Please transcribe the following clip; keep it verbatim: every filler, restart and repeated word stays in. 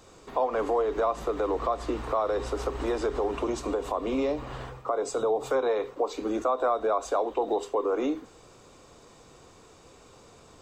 Au nevoie de astfel de locații care să se plieze pe un turism de familie, care să le ofere posibilitatea de a se autogospodări.